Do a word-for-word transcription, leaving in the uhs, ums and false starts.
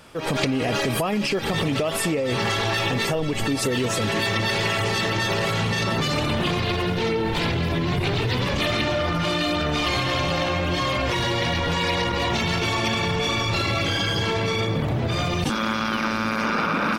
Company at divine share company dot c a and tell them which Boost Radio sent you.